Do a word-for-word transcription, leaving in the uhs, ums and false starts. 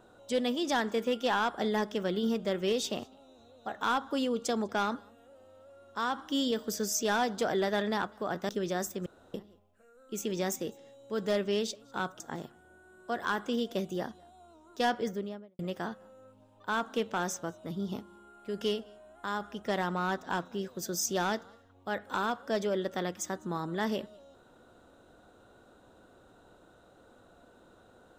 जो नहीं जानते थे कि आप अल्लाह के वली हैं, दरवेश हैं, और आपको ये ऊंचा मुकाम, आपकी ये खुसूसियात जो अल्लाह ताला ने आपको अता की वजह से मिली, इसी वजह से वो दरवेश आप आया और आते ही कह दिया कि आप इस दुनिया में रहने का आपके पास वक्त नहीं है, क्योंकि आपकी करामात, आपकी खुसूसियात और आपका जो अल्लाह ताला के साथ मामला है